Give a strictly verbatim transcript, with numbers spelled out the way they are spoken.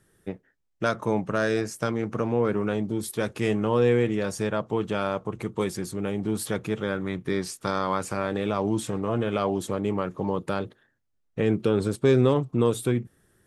La compra es también promover una industria que no debería ser apoyada porque pues es una industria que realmente está basada en el abuso, ¿no? En el abuso animal como tal. Entonces, pues no, no estoy